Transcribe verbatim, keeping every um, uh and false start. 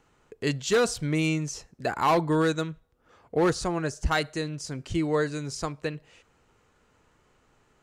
It just means the algorithm or someone has typed in some keywords into something.